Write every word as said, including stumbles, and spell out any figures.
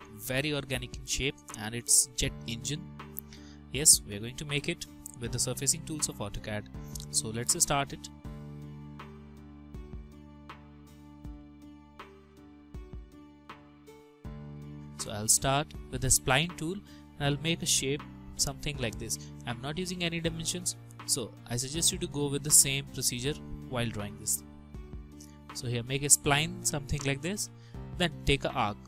very organic in shape, and it's jet engine. Yes, we are going to make it with the surfacing tools of AutoCAD. So let's start it. So I'll start with the spline tool and I'll make a shape something like this. I'm not using any dimensions, so I suggest you to go with the same procedure while drawing this. So here make a spline something like this, then take an arc.